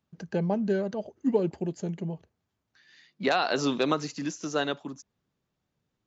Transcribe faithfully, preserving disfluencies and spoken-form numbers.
Der Mann, der hat auch überall Produzent gemacht. Ja, also wenn man sich die Liste seiner Produzenten